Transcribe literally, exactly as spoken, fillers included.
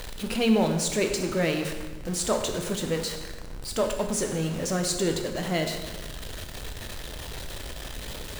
He came on straight to the grave, and stopped at the foot of it, stopped opposite me as I stood at the head.